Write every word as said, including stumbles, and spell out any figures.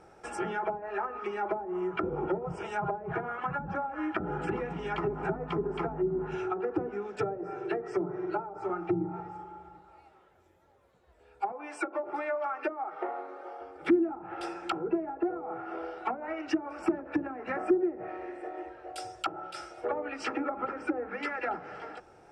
See a boy and me a boy. Oh, see a boy come and a drive. See me a get right to the sky. I better you twice. Next one, last one, dear. I will suck up for you one door. Villa, oh they are there. I enjoy myself tonight, you see me? Publish it up for yourself, you hear that?